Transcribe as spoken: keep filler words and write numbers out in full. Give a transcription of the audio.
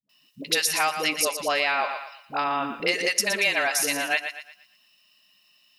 just how things will play out. Um, it, it's going to be interesting, and I